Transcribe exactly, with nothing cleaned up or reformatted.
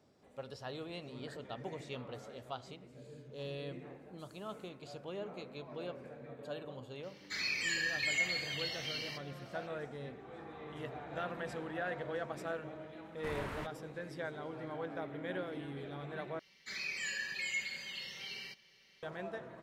Pero te salió bien y eso tampoco siempre es, es fácil. Eh, ¿Me imaginabas que, que se podía ver, que, que podía salir como se dio? Y faltando tres vueltas yo venía manifestando de que, y darme seguridad de que podía pasar eh, por la sentencia en la última vuelta primero y la bandera cuarta. Obviamente.